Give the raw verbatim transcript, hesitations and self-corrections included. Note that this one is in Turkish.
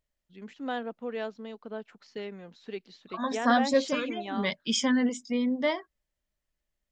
duymuştum. Ben rapor yazmayı o kadar çok sevmiyorum. Sürekli Ama sürekli. Yani sana bir ben şey şeyim söyleyeyim ya. mi? İş analistliğinde